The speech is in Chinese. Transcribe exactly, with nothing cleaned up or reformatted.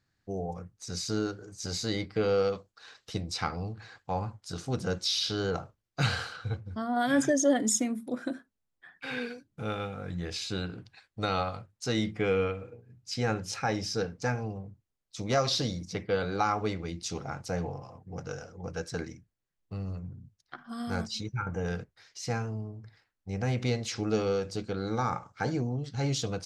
我只是只是一个品尝哦，只负责吃了。啊，那确实很幸福。呃，也是。那这一个这样的菜色，这样主要是以这个辣味为主啦，在我我的我的这里。嗯，那啊。其他的像你那边除了这个辣，还有还有什么